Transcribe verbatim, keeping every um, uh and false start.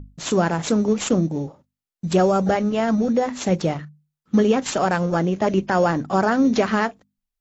Suara sungguh-sungguh. Jawabannya mudah saja. Melihat seorang wanita ditawan orang jahat,